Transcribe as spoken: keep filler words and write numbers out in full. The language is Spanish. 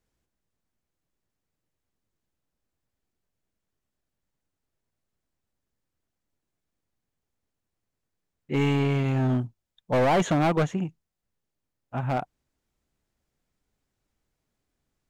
Eh, Horizon, algo así. Ajá.